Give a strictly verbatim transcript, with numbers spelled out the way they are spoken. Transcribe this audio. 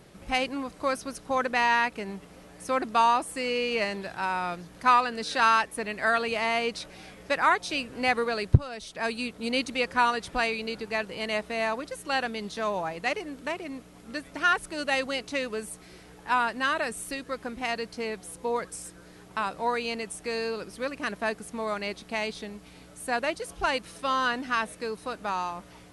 Peyton, of course, was quarterback and sort of bossy and um, calling the shots at an early age. But Archie never really pushed, oh, you, you need to be a college player, you need to go to the N F L. We just let them enjoy. They didn't, they didn't, the high school they went to was uh, not a super competitive sports uh, oriented school. It was really kind of focused more on education. So they just played fun high school football.